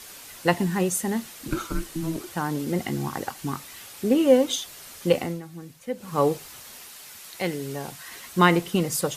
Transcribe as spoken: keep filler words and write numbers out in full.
لكن هاي السنة نوع ثاني من أنواع الأقمار. ليش؟ لأنه انتبهوا المالكين السوشيال